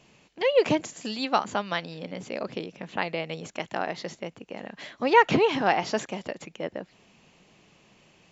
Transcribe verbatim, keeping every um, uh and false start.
then you can just leave out some money and then say okay you can fly there and then you scatter our ashes there together oh ya can we have our ashes scattered together